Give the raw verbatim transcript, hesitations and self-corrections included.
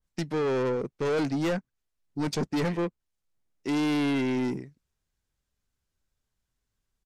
tipo todo el día, mucho tiempo. Y